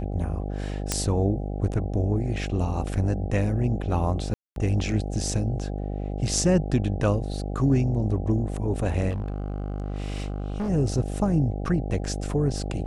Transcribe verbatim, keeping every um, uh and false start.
it now. So, with a boyish laugh and a daring glance at the dangerous descent, he said to the doves cooing on the roof overhead, "Here's a fine pretext for escape.